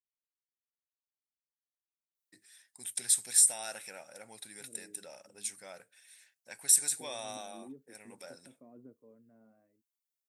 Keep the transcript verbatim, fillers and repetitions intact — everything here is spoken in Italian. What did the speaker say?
con tutte le superstar, che era, era molto divertente Eh, da, da giocare. Eh, queste cose sì, no, bello. qua Io feci erano la stessa belle. cosa con eh,